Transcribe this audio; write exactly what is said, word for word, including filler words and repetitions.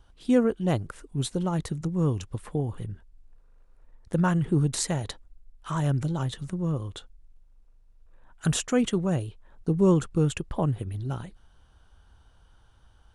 Here at length was the light of the world before him, the man who had said, "I am the light of the world." And straightway the world burst upon him in light.